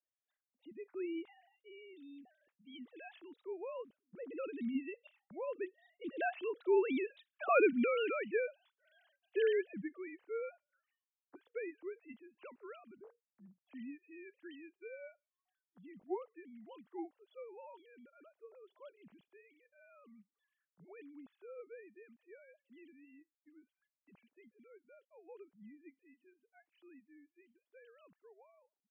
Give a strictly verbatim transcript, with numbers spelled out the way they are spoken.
typically in the international school world, maybe not in the music world, but international schooling is kind of known, I guess, stereotypically for the space where teachers jump around the two years here, three years there. You've worked in one school for so long, and, and I thought that was quite interesting. Um, when we surveyed the M T I S community, it was interesting to note that a lot of music teachers actually do seem to stay around for a while.